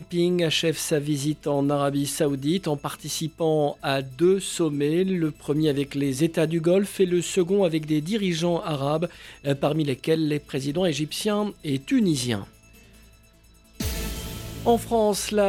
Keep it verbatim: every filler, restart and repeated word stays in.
Jinping achève sa visite en Arabie Saoudite en participant à deux sommets, le premier avec les États du Golfe et le second avec des dirigeants arabes, parmi lesquels les présidents égyptiens et tunisiens. En France, la